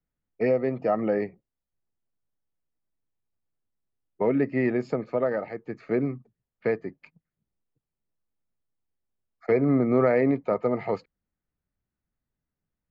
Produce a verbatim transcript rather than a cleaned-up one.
ايه يا بنتي عاملة ايه؟ بقول لك ايه، لسه متفرج على حتة فيلم فاتك. فيلم نور عيني بتاع تامر حسني.